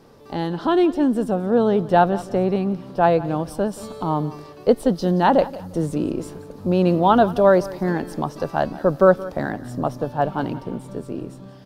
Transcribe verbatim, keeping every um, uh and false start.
And Huntington's is a really devastating diagnosis. Um, it's a genetic disease, meaning one of Dory's parents must have had, her birth parents must have had Huntington's disease.